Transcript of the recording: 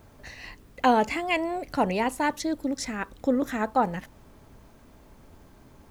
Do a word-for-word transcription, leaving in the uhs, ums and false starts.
เอ่อ ถ้างั้นขออนุญาตทราบชื่อคุณลูกช้า คุณลูกค้าก่อนนะ